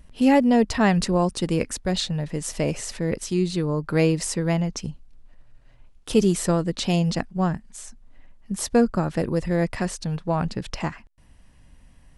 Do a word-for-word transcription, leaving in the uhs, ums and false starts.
He had no time to alter the expression of his face for its usual grave serenity. Kitty saw the change at once, and spoke of it with her accustomed want of tact.